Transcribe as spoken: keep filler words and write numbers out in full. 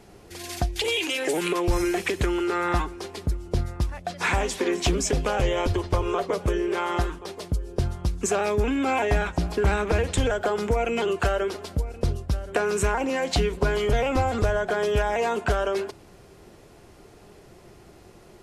Uma wamle ketungna High spirit jimse baya dupa mapapulna Za umaya Laval tula kambuar nang karam Tanzania chief banyoy mambala kan yayang karam